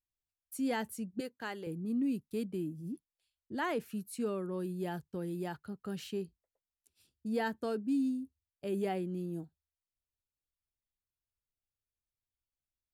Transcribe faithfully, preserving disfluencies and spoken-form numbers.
tí a ti gbé kalẹ̀ nínú ìkéde yìí láì fi ti ọ̀rọ̀ ìyàtọ̀ ẹ̀yà kankan ṣe, yàtọ̀ bí ẹ̀yà ènìyàn.